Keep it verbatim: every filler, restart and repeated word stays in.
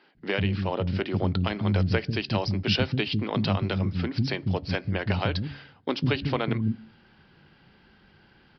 Verdi fordert für die rund hundertsechzigtausend Beschäftigten unter anderem fünfzehn Prozent mehr Gehalt und spricht von einem